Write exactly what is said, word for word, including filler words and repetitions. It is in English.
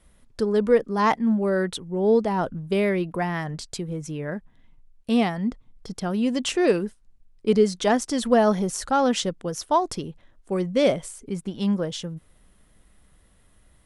Deliberate Latin words rolled out very grand to his ear, and, to tell you the truth, it is just as well his scholarship was faulty, for this is the English of